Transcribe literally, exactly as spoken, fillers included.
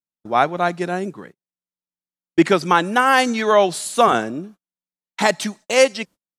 Why would I get angry? Because my nine-year-old son had to educate